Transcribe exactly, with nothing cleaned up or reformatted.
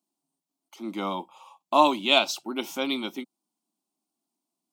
can go, oh yes, we're defending the thing